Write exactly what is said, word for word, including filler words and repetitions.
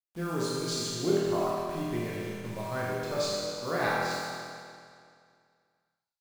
Here was Missus Woodcock peeping in from behind her tussocks of grass.